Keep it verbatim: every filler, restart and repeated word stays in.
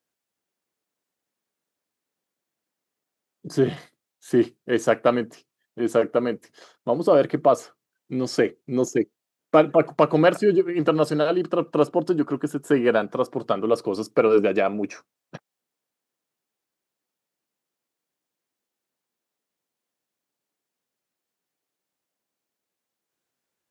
Sí, sí, exactamente, exactamente. Vamos a ver qué pasa. No sé, no sé. Para comercio yo- internacional y tra- transporte, yo creo que se seguirán transportando las cosas, pero desde allá mucho.